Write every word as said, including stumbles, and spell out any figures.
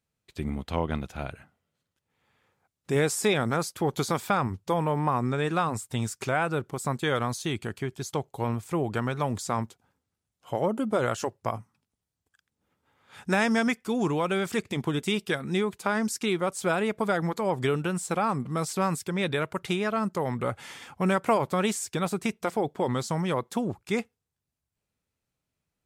flyktingmottagandet här. Det är senast tjugohundrafemton och mannen i landstingskläder på Sankt Görans psykakut i Stockholm frågar mig långsamt: har du börjat shoppa? Nej, men jag är mycket oroad över flyktingpolitiken. New York Times skriver att Sverige är på väg mot avgrundens rand, men svenska medier rapporterar inte om det. Och när jag pratar om riskerna så tittar folk på mig som om jag är tokig.